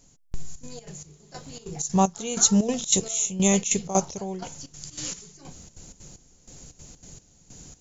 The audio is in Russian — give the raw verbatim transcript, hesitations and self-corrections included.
смотреть мультик щенячий патруль